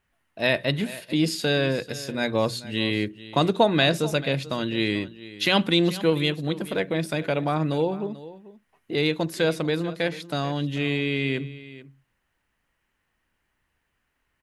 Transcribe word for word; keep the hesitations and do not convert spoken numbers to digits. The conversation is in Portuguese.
É, é difícil é, esse negócio de. Quando começa essa questão de. Tinha primos que eu vinha com muita frequência em que eu era mais novo, e aí aconteceu essa mesma questão de.